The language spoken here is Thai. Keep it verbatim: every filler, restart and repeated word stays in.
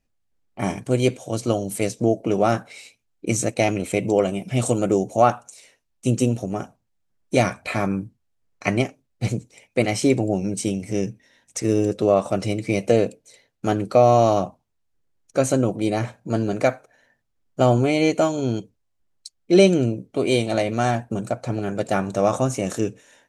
อ่าเพื่อที่จะโพสต์ลง Facebook หรือว่า Instagram หรือ Facebook อะไรเงี้ยให้คนมาดูเพราะว่าจริงๆผมอะอยากทำอันเนี้ยเป็นเป็นอาชีพของผมจริงๆคือคือตัวคอนเทนต์ครีเอเตอร์มันก็ก็สนุกดีนะมันเหมือนกับเราไม่ได้ต้องเร่งตัวเองอะไรมากเหมือนกับทำงานประจำแต่ว่าข้อเสียคือ